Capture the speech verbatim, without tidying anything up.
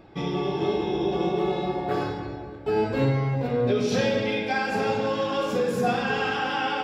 Eu chego em casa, você sabe,